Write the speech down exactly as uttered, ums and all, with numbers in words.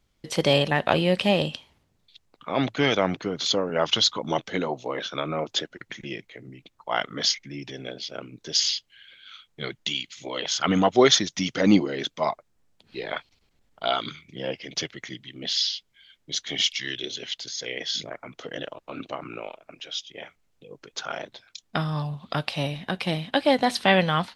today? Like, are you okay? I'm good, I'm good. Sorry, I've just got my pillow voice, and I know typically it can be quite misleading as um this, you know, deep voice. I mean, my voice is deep anyways, but yeah, um, yeah, it can typically be mis misconstrued as if to say it's like I'm putting it on, but I'm not. I'm just, yeah, a little bit tired. Oh, okay, okay, okay, that's fair enough.